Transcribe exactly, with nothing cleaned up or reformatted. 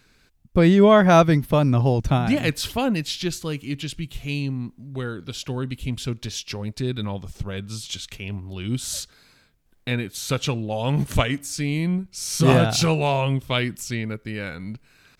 But you are having fun the whole time. Yeah, it's fun. It's just like, it just became where the story became so disjointed and all the threads just came loose. And it's such a long fight scene. Such yeah. a long fight scene at the end.